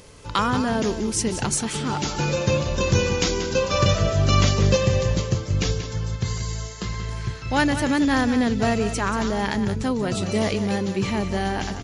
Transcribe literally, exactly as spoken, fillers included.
على رؤوس الأصحاء. ونتمنى من الباري تعالى أن نتوج دائما بهذا